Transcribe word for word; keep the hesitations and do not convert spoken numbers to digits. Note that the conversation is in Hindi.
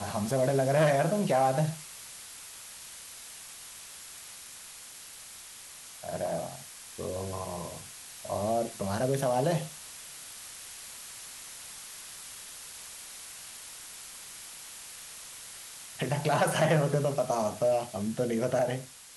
हमसे बड़े लग रहे हो यार तुम, क्या बात है। अरे वाह। तो और तुम्हारा कोई सवाल है? बेटा क्लास आए होते तो पता होता, हम तो नहीं बता रहे।